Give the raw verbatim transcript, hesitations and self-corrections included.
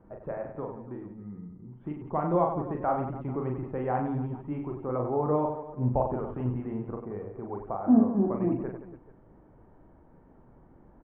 Eh certo, sì, quando a questa età, venticinque ventisei anni, inizi questo lavoro, un po' te lo senti dentro che, che vuoi farlo. Mm-hmm. Quando inizi